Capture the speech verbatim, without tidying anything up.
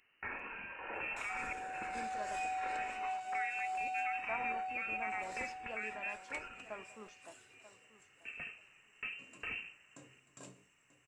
Dintre d'aquest va el nucli d'una empresa i el lideratge del clúster.